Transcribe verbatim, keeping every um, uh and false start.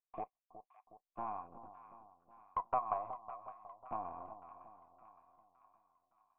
อืมถูกต้องไหมอืม